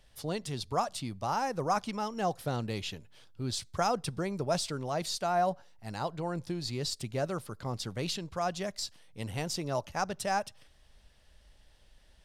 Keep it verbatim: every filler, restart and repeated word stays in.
Flint is brought to you by the Rocky Mountain Elk Foundation, who is proud to bring the Western lifestyle and outdoor enthusiasts together for conservation projects, enhancing elk habitat,